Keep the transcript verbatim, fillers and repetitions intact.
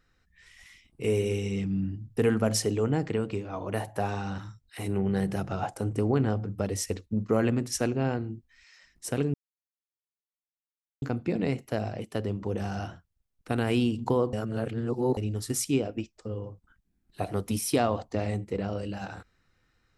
Eh, pero el Barcelona creo que ahora está en una etapa bastante buena, al parecer. Probablemente salgan, salgan campeones esta, esta temporada. Están ahí, codo con codo, y no sé si has visto las noticias o te has enterado de la